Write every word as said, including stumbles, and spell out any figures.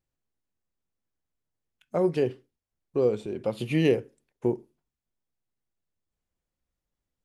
Ah, ok. Ouais, c'est particulier. Faut-